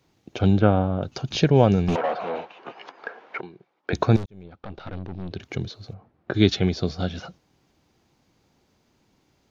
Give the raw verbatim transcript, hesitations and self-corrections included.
전자 터치로 하는 거라서 좀 메커니즘이 약간 다른 부분들이 좀 있어서 그게 재밌어서 사실 사,